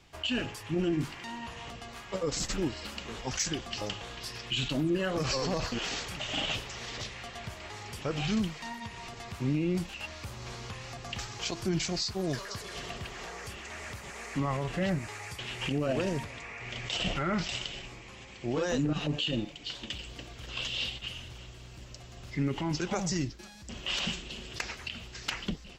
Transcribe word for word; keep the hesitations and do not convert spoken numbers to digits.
Ok, mon ami. Oh, Flo, enculé. Oh. Je t'emmerde. Oh. Abdou. Oui. Chante-nous une chanson. Marocaine. Ouais. Ouais. Hein? Ouais. Marocaine. Tu me comprends? C'est parti.